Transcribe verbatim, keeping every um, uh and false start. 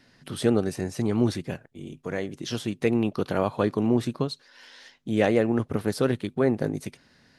institución donde se enseña música y por ahí, viste, yo soy técnico, trabajo ahí con músicos y hay algunos profesores que cuentan, dice que